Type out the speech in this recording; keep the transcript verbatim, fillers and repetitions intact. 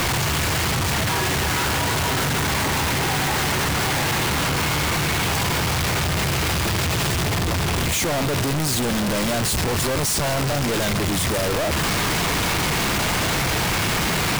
Şu anda deniz yönünden, yani sporcuların sağından gelen bir rüzgar var.